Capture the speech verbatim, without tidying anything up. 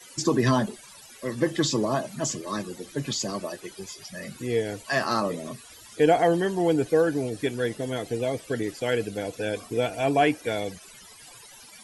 still behind it. Or Victor Saliva, not Saliva, but Victor Salva, I think was his name. Yeah. I, I don't know. And I remember when the third one was getting ready to come out because I was pretty excited about that. Because I, I like uh,